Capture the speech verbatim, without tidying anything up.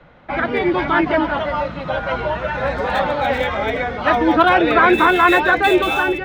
हिंदुस्तान के अंदर दूसरा इमरान खान लाना चाहता है हिंदुस्तान के